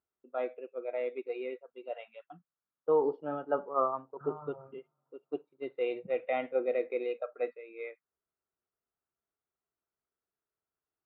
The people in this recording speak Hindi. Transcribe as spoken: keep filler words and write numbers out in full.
बाइक ट्रिप वगैरह ये भी गई है, ये सब भी करेंगे अपन। तो उसमें मतलब अ, हमको हाँ, कुछ-कुछ हाँ। चीज़ कुछ-कुछ चीज़ें चाहिए, जैसे टेंट वगैरह के लिए कपड़े चाहिए।